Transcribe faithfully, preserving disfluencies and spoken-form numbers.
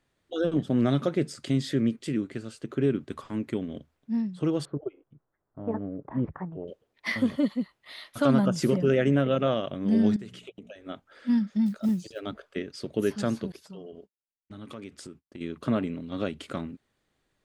まあでもそのななかげつ研修みっちり受けさせてくれるって環境も、うん。それはすごい、あいや、の、なん確かに。かこう、はい。なそうなかなか仕んですよ。事でやりながら、あの、覚えていうん。けみたいなうんうんうん。感じじゃなくて、そこでそうちゃんと基礎そうそう。をななかげつっていうかなりの長い期間